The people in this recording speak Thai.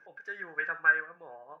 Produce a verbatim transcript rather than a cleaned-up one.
ผมจะอยู่ไปทำไมวะหมอ